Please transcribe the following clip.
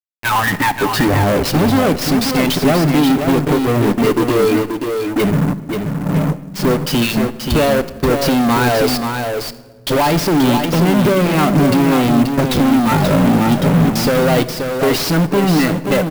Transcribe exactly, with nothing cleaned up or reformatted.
after two hours. So those are like substantial. That would be the equivalent of maybe doing, you know, fourteen, twelve, thirteen miles twice a week, and then going out and doing a twenty mile on the weekend. So like, there's something that, that